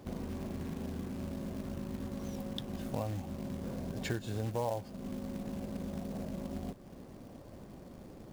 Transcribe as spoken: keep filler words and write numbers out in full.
It's funny. The church is involved.